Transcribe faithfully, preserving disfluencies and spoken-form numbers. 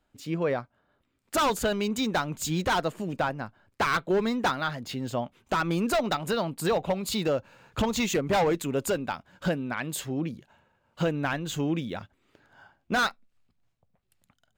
机会啊，造成民进党极大的负担啊。打国民党那很轻松，打民众党这种只有空气的空气选票为主的政党很难处理，很难处理啊。那